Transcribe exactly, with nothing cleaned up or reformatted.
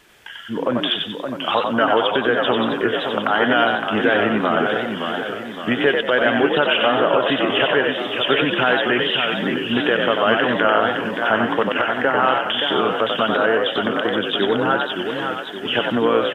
Und, und eine Hausbesetzung ist einer dieser Hinweise. Wie es jetzt bei der Mozartstraße aussieht, ich habe jetzt zwischenzeitlich mit der Verwaltung da keinen Kontakt gehabt, was man da jetzt für eine Position hat. Ich habe nur